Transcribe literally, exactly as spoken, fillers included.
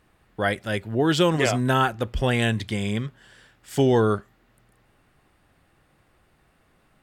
right? Like Warzone was yeah. not the planned game for